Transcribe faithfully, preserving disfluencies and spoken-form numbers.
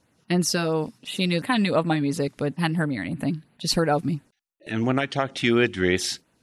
And so she knew, kind of knew of my music, but hadn't heard me or anything. Just heard of me. And when I talked to you, Idris,